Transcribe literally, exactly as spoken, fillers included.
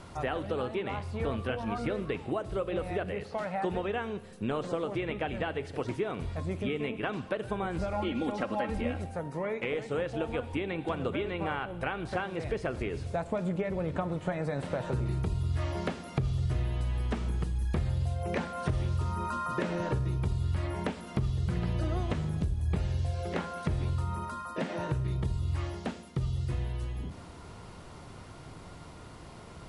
Este auto lo tiene, con transmisión de cuatro velocidades. Como verán, no solo tiene calidad de exposición, tiene gran performance y mucha potencia. Eso es lo que obtienen cuando vienen a Trans and Specialties.